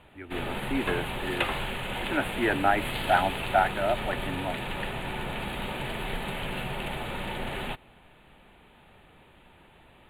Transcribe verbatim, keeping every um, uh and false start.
you'll be able to see this, is you're going to see a nice bounce back up, like in like